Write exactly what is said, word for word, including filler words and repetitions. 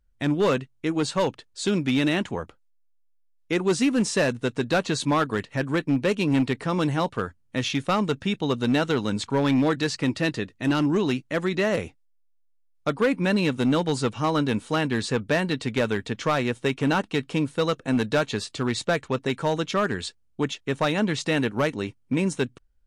and would, it was hoped, soon be in Antwerp. It was even said that the Duchess Margaret had written begging him to come and help her, as she found the people of the Netherlands growing more discontented and unruly every day. A great many of the nobles of Holland and Flanders have banded together to try if they cannot get King Philip and the Duchess to respect what they call the charters, which, if I understand it rightly, means that